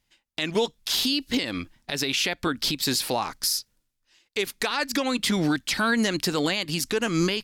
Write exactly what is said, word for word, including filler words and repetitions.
and will keep him as a shepherd keeps his flocks. If God's going to return them to the land, he's going to make